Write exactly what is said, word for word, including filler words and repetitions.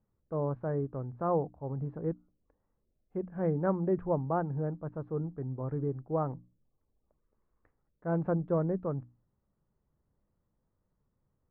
ต่อใส่ตอนเช้าของวันที่ยี่สิบเอ็ดเฮ็ดให้น้ำได้ท่วมบ้านเรือนประชาชนเป็นบริเวณกว้างการสัญจรในตอน